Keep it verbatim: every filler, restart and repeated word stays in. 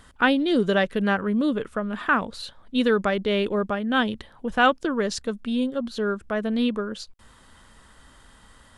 I knew that I could not remove it from the house, either by day or by night, without the risk of being observed by the neighbors.